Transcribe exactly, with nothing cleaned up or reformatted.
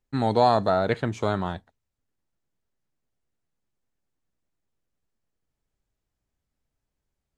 الموضوع بقى رخم شوية معاك.